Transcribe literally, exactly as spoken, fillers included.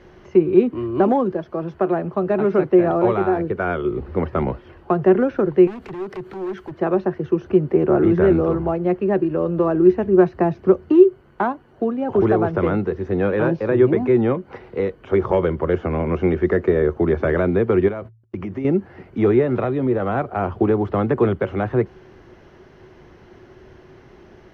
Sí, mm. de moltes cosas parlarem. Juan Carlos Exacte. Ortega, hola, hola, ¿qué tal? ¿qué tal? ¿Cómo estamos? Juan Carlos Ortega, creo que tú escuchabas a Jesús Quintero, a Luis del Olmo, a Iñaki Gabilondo, a Luis Arribas Castro y a Julia Bustamante. Julia Bustamante, sí señor. Era, ¿Ah, era sí? yo pequeño, eh, soy joven, por eso no, no significa que Julia sea grande, pero yo era chiquitín y oía en Radio Miramar a Julia Bustamante con el personaje de